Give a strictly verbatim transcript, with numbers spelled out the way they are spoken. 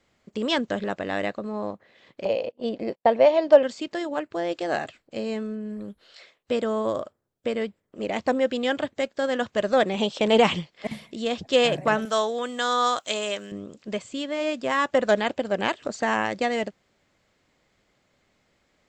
Sentimiento es la palabra, como, eh, y l- tal vez el dolorcito igual puede quedar. Em, pero, pero mira, esta es mi opinión respecto de los perdones en general. Y es A que ver. cuando uno em, decide ya perdonar, perdonar, o sea, ya de verdad